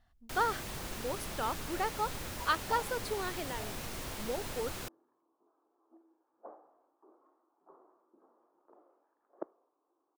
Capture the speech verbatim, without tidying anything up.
ବାଃ, ମୋ ଷ୍ଟକ୍ ଗୁଡ଼ାକ ଆକାଶ ଛୁଆଁ ହେଲାଣି। ମୋ ପୋର୍ଟ